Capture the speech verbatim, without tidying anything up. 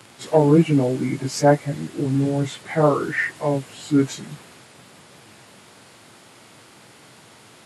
was originally the second or north parish of Sutton.